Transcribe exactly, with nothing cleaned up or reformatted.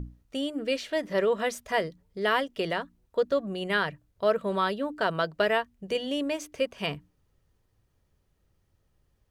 तीन विश्व धरोहर स्थल लाल किला, कुतुब मीनार और हुमायूँ का मकबरा दिल्ली में स्थित हैं।